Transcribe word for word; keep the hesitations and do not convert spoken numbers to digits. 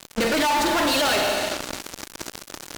เดี๋ยวไปลองทุกวันนี้เลย